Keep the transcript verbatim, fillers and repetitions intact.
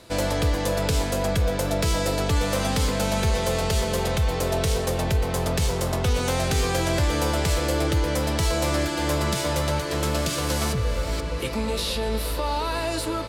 Ignition fires will